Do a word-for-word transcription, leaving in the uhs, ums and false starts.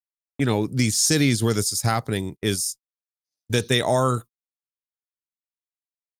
you know, these cities where this is happening is that they are